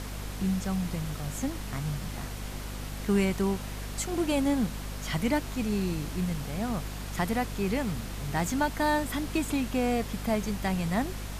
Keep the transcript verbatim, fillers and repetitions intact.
인정된 것은 아닙니다. 교회도 충북에는 자드락길이 있는데요. 자드락길은 나지막한 산기슭에 비탈진 땅에 난